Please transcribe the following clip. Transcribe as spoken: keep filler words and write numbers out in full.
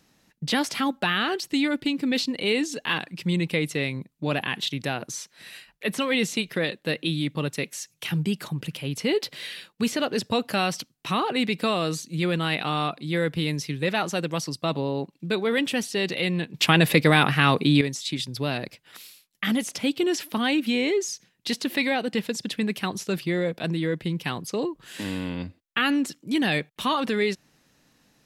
just how bad the European Commission is at communicating what it actually does. It's not really a secret that E U politics can be complicated. We set up this podcast partly because you and I are Europeans who live outside the Brussels bubble, but we're interested in trying to figure out how E U institutions work. And it's taken us five years just to figure out the difference between the Council of Europe and the European Council. Mm. And, you know, part of the reason